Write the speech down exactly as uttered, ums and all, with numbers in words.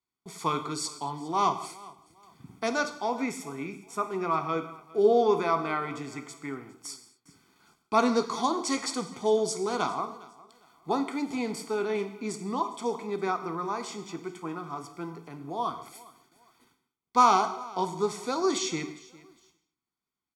focus on love. And that's obviously something that I hope all of our marriages experience. But in the context of Paul's letter, First Corinthians thirteen is not talking about the relationship between a husband and wife, but of the fellowship